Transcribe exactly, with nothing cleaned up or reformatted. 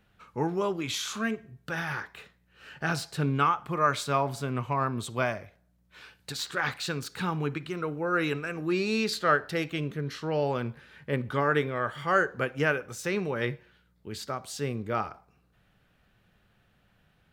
Or will we shrink back as to not put ourselves in harm's way? Distractions come, we begin to worry, and then we start taking control and, and guarding our heart, but yet at the same way, we stop seeing God.